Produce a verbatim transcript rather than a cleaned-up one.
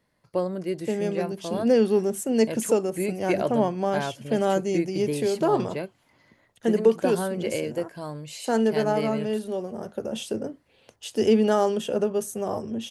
Kapalı mı diye düşüneceğim Seviyorduk şimdi. falan. Ne uzunlasın ne Ya, çok kısalasın. büyük Yani bir tamam, adım maaş hayatımda, fena çok değildi, büyük bir yetiyordu değişim ama olacak. hani Dedim ki daha bakıyorsun önce evde mesela kalmış, seninle kendi beraber evini tut mezun olan arkadaşların işte evini almış, arabasını almış.